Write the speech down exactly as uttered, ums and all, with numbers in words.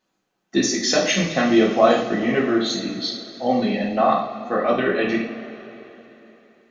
This exception can be applied for universities only and not for other educational institutions.